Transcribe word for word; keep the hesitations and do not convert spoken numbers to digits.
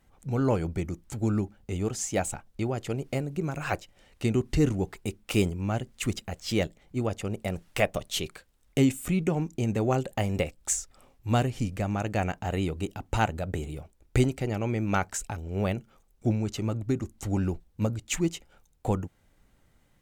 moloyo bedo thuolo e yor siasa, iwacho ni en gima rach, kendo terruok e keny mar chwech achiel iwacho ni en ketho chik. Ei Freedom in the World Index mar higa mar gana ariyo gi apar gabiriyo, piny Kenya nomi marks ang'wen kuom weche mag bedo thuolo mag chwech kod